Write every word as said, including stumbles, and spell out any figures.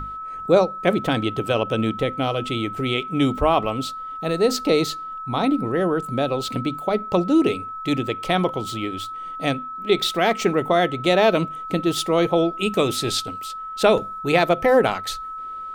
Well, every time you develop a new technology, you create new problems, and in this case, mining rare earth metals can be quite polluting due to the chemicals used, and the extraction required to get at them can destroy whole ecosystems. So, we have a paradox.